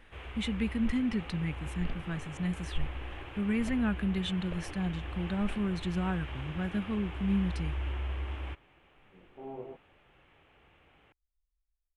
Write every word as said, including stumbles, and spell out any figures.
We should be contented to make the sacrifices necessary for raising our condition to the standard called out for as desirable by the whole community.